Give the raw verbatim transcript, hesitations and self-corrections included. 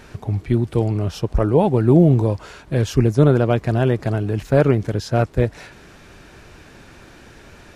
compiuto un sopralluogo lungo eh, sulle zone della Val Canale e Canale del Ferro interessate